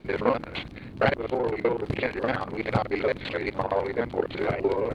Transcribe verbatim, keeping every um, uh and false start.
is run us. Right before we go to the Kennedy round, we cannot be legislating on all these imports that I will.